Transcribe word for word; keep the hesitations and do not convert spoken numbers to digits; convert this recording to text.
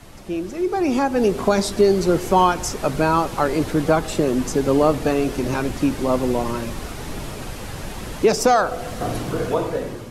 Does anybody have any questions or thoughts about our introduction to the Love Bank and how to keep love alive? Yes, sir. One thing.